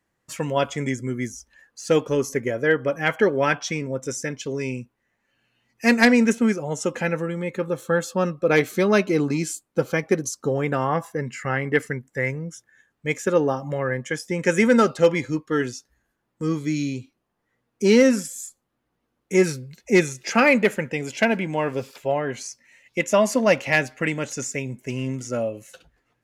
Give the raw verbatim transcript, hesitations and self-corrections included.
from watching these movies so close together. But after watching what's essentially, and I mean, this movie is also kind of a remake of the first one, but I feel like at least the fact that it's going off and trying different things makes it a lot more interesting. Because even though Tobe Hooper's movie is is is trying different things, it's trying to be more of a farce, it's also like has pretty much the same themes of